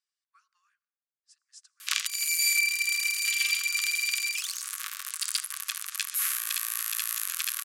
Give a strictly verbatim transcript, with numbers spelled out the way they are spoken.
Well, boy, said Mister Wilson.